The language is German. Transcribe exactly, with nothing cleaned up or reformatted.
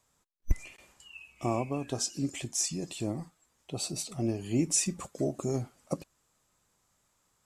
Aber das impliziert ja, dass es eine reziproke Abhängigkeit gibt.